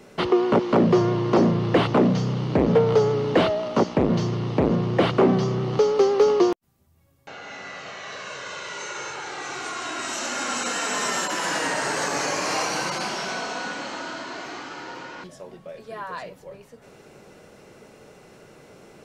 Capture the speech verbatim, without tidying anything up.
Insulted by a yeah, it's before. Basically